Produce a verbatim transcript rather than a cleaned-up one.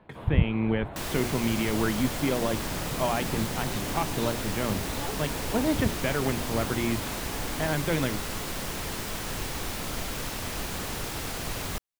thing with social media where you feel like, oh, I can I can talk to Leslie Jones. Like, wasn't it just better when celebrities, and I'm talking like